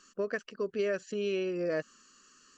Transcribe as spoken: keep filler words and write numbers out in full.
pocas que copié así